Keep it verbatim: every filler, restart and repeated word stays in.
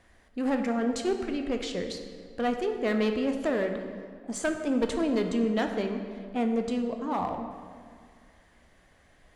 You have drawn two pretty pictures, but I think there may be a third, a something between the do-nothing and the do-all.